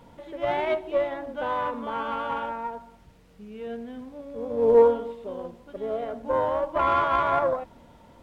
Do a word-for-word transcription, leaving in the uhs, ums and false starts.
Свекінда мас, я не мусу прибувати.